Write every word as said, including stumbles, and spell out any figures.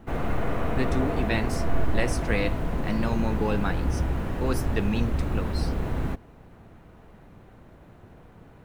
The two events, less trade and no more gold mines, caused the mint to close.